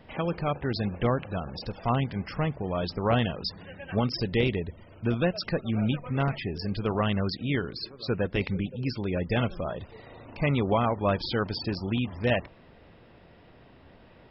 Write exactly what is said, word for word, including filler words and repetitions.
helicopters and dart guns to find and tranquilize the rhinos. Once sedated, the vets cut unique notches into the rhinos' ears so that they can be easily identified. Kenya Wildlife Service's lead vet